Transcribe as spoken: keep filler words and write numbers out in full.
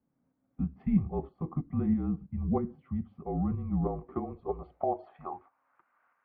A team of soccer players in white strips are running around cones on a sports field.